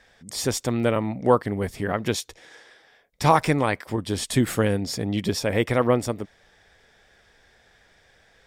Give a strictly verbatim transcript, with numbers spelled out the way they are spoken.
system that I'm working with here. I'm just talking like we're just two friends, and you just say, hey, can I run something?